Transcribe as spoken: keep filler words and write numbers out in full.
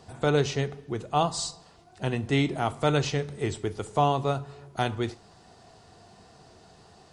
fellowship with us, and indeed our fellowship is with the Father and with